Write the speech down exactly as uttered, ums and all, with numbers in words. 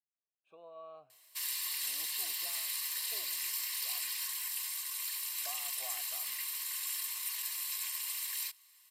说武术家寇永祥八卦掌